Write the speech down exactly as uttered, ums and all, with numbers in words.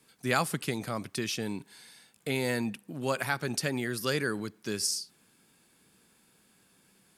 the Alpha King competition, and what happened ten years later with this